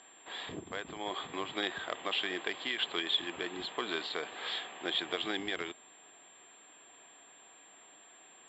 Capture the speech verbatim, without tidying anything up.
Поэтому нужны отношения такие, что если тебя не используется, значит, должны меры